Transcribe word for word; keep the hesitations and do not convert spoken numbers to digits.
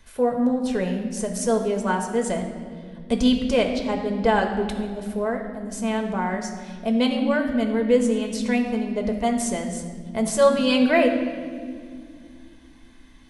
Fort Moultrie, since Sylvia's last visit. A deep ditch had been dug between the fort and the sandbars, and many workmen were busy in strengthening the defenses. And Sylvia and Grace...